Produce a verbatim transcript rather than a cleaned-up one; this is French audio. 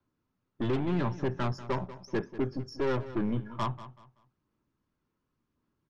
L'aimer en cet instant, cette petite sœur que Mithra